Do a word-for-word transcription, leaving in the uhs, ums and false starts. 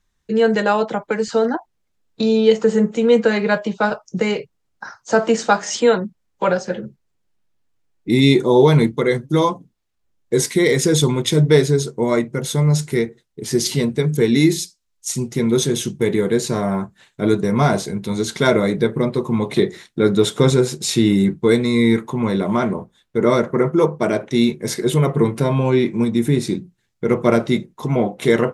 opinión de la otra persona y este sentimiento de gratifa- de satisfacción por hacerlo. Y, o bueno, y por ejemplo, es que es eso, muchas veces, o hay personas que se sienten feliz sintiéndose superiores a, a los demás. Entonces, claro, hay de pronto como que las dos cosas sí pueden ir como de la mano. Pero a ver, por ejemplo, para ti, es, es una pregunta muy, muy difícil, pero para ti, como, ¿qué